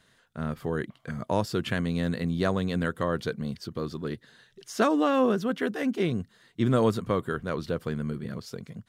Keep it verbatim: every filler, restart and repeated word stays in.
uh, for uh, also chiming in and yelling in their cards at me, supposedly. It's Solo is what you're thinking. Even though it wasn't poker, that was definitely the movie I was thinking.